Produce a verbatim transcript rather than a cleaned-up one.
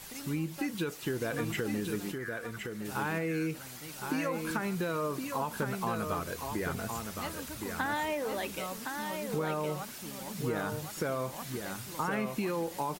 We did just hear that intro music. Hear that intro music. I feel I kind of feel off and kind on of about it, to be honest. On about it, be honest. I like it. I well, like it. Yeah. So, yeah. So I feel off